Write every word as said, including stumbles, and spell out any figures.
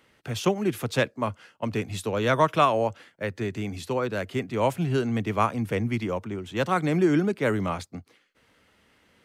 personligt fortalt mig om den historie. Jeg er godt klar over, at det er en historie, der er kendt i offentligheden, men det var en vanvittig oplevelse. Jeg drak nemlig øl med Gary Marston.